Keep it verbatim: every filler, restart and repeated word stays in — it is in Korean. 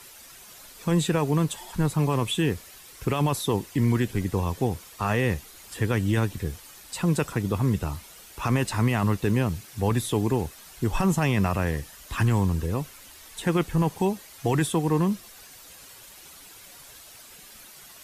현실하고는 전혀 상관없이 드라마 속 인물이 되기도 하고 아예 제가 이야기를 창작하기도 합니다. 밤에 잠이 안 올 때면 머릿속으로 이 환상의 나라에 다녀오는데요. 책을 펴놓고 머릿속으로는